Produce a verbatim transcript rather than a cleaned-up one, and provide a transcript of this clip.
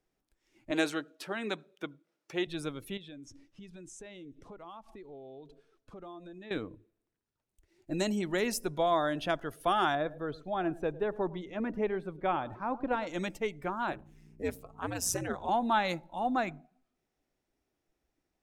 And as we're turning the, the pages of Ephesians, he's been saying, put off the old, put on the new. And then he raised the bar in chapter five, verse one, and said, therefore be imitators of God. How could I imitate God if I'm a sinner? All my, all my